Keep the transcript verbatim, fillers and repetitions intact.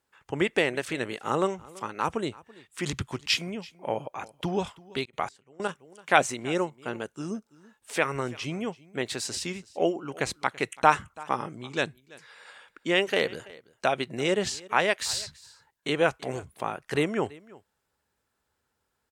På midtbanen der finder vi Allan fra Napoli, Filipe Coutinho og Arthur, begge Barcelona, Casemiro, Real Madrid, Fernandinho, Manchester City og Lucas Paquetá fra Milan. I angrebet, David Neres, Ajax, Everton fra Grêmio,